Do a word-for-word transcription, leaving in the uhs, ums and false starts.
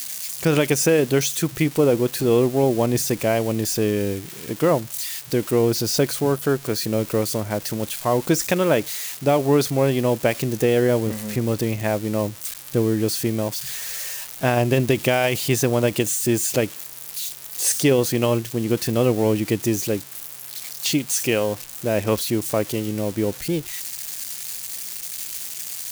Because like I said, there's two people that go to the other world. One is a guy, one is a, a girl. The girl is a sex worker because, you know, girls don't have too much power. Because kind of like that was more, you know, back in the day area when mm-hmm. females didn't have, you know, they were just females. And then the guy, he's the one that gets this like skills, you know, when you go to another world, you get this like cheat skill that helps you fucking, you know, be O P.